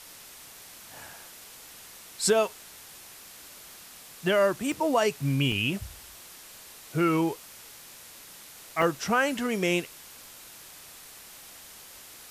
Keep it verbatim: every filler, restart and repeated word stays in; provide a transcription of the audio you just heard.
So, there are people like me who are trying to remain